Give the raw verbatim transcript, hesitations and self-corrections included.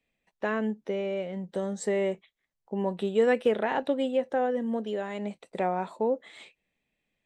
bastante, entonces como que yo de aquel rato que ya estaba desmotivada en este trabajo